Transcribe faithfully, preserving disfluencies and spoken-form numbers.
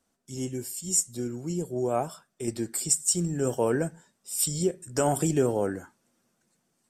Il est le fils de Louis Rouart et de Christine Lerolle, fille d'Henri Lerolle.